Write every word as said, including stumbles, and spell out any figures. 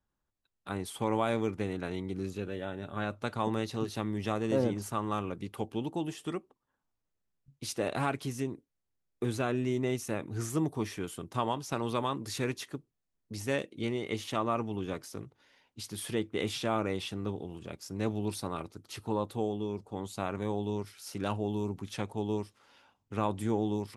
hani Survivor denilen İngilizce'de, yani hayatta kalmaya çalışan mücadeleci Evet. insanlarla bir topluluk oluşturup işte herkesin özelliği neyse, hızlı mı koşuyorsun? Tamam, sen o zaman dışarı çıkıp bize yeni eşyalar bulacaksın. İşte sürekli eşya arayışında olacaksın. Ne bulursan artık, çikolata olur, konserve olur, silah olur, bıçak olur, radyo olur.